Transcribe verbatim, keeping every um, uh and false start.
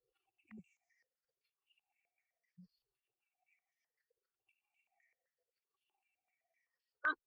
あ、